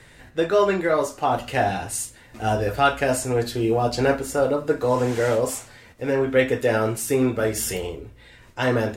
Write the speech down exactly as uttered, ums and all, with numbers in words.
The Golden Girls podcast, uh, the podcast in which we watch an episode of The Golden Girls, and then we break it down scene by scene. I'm Anthony